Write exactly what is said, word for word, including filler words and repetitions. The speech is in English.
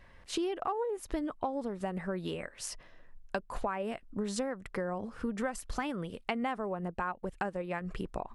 She had always been older than her years, a quiet, reserved girl who dressed plainly and never went about with other young people.